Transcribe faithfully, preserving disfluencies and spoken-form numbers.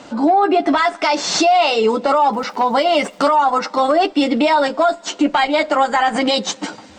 Губит вас Кощей, утробушку вы, скровушку вы, під белые косточки по ветру заразмечет.